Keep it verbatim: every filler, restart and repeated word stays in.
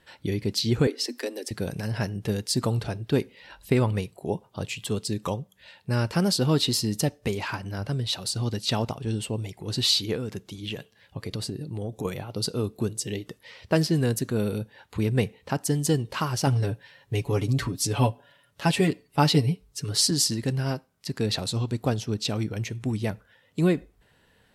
有一个机会是跟了这个南韩的志工团队飞往美国、啊、去做志工。那他那时候其实在北韩啊，他们小时候的教导就是说美国是邪恶的敌人， OK 都是魔鬼啊，都是恶棍之类的。但是呢，这个朴妍美她真正踏上了美国领土之后，她却发现诶，怎么事实跟她这个小时候被灌输的教育完全不一样。因为